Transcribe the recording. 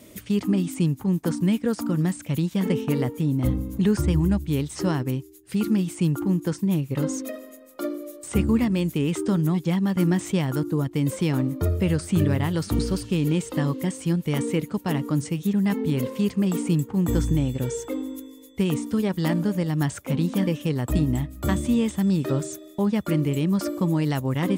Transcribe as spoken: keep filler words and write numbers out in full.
Firme y sin puntos negros con mascarilla de gelatina. Luce uno piel suave, firme y sin puntos negros. Seguramente esto no llama demasiado tu atención, pero sí lo hará los usos que en esta ocasión te acerco para conseguir una piel firme y sin puntos negros. Te estoy hablando de la mascarilla de gelatina. Así es, amigos, hoy aprenderemos cómo elaborar